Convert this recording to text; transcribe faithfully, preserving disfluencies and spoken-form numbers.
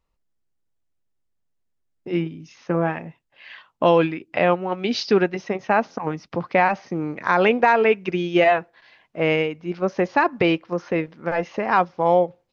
Isso é. Olhe, é uma mistura de sensações, porque assim, além da alegria, é, de você saber que você vai ser avó,